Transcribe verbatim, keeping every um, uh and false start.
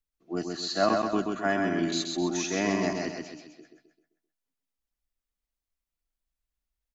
with Southwood Primary School sharing a head.